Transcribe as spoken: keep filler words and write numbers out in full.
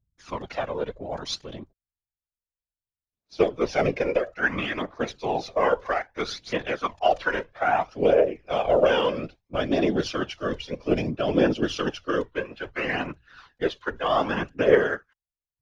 photocatalytic water splitting. So the semiconductor nanocrystals are practiced as an alternate pathway uh, around by many research groups, including Domen's research group in Japan is predominant there.